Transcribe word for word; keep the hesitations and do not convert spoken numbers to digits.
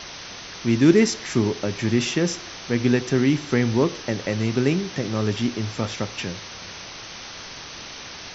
We do this through a judicious regulatory framework and enabling technology infrastructure.